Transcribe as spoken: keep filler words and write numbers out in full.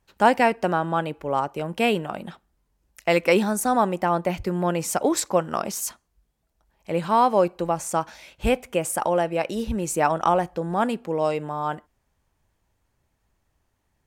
tai käyttämään manipulaation keinoina. Eli ihan sama, mitä on tehty monissa uskonnoissa. Eli haavoittuvassa hetkessä olevia ihmisiä on alettu manipuloimaan